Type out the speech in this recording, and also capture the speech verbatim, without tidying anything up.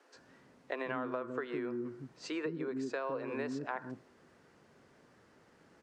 and in our love for you, see that you excel in this act